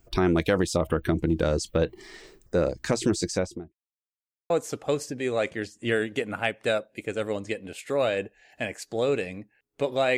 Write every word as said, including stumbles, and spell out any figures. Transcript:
time like every software company does, but the customer success metric. Oh, it's supposed to be like you're you're getting hyped up because everyone's getting destroyed and exploding, but like